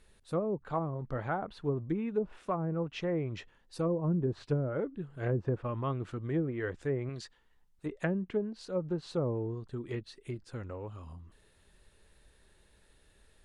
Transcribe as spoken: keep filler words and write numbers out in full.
So calm, perhaps, will be the final change, so undisturbed, as if among familiar things, the entrance of the soul to its eternal home.